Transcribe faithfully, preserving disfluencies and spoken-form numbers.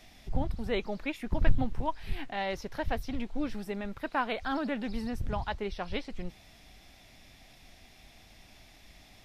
Contre, vous avez compris, je suis complètement pour. Euh, c'est très facile, du coup, je vous ai même préparé un modèle de business plan à télécharger. C'est une